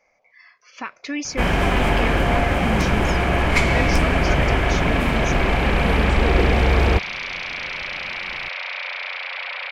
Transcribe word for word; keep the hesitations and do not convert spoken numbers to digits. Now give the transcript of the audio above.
Factory certified aircraft engines, personal protection means